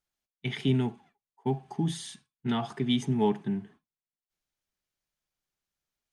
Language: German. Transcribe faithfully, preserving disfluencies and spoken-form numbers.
Echinococcus nachgewiesen worden.